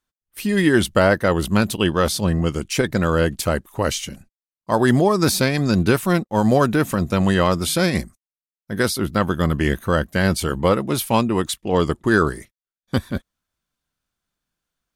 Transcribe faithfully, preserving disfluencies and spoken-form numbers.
A few years back, I was mentally wrestling with a chicken or egg type question. Are we more the same than different, or more different than we are the same? I guess there's never going to be a correct answer, but it was fun to explore the query.